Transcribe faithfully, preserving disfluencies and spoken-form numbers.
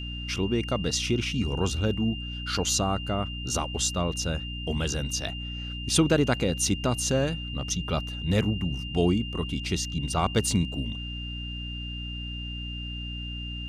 Člověka bez širšího rozhledu, šosáka, zaostalce, omezence. Jsou tady také citace, například Nerudův boj proti českým zápecníkům.